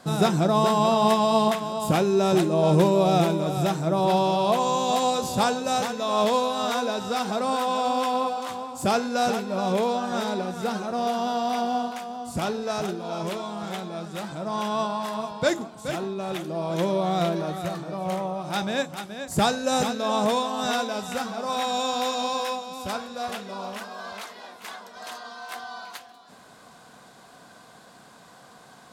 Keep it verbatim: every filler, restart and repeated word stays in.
زهرا صلی الله علی زهرا صلی الله علی زهرا صلی الله علی زهرا صلی الله علی زهرا بگو صلی الله علی زهرا همه صلی الله علی زهرا صلی الله.